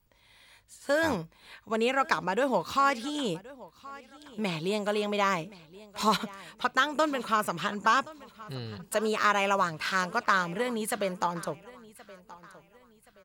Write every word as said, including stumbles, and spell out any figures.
ซึ่งวันนี้เรากลับมาด้วยหัวข้อที่แหมเลี่ยงก็เลี่ยงไม่ได้พอพอตั้งต้นเป็นความสัมพันธ์ปั๊บจะมีอะไรระหว่างทางก็ตามเรื่องนี้จะเป็นตอนจบ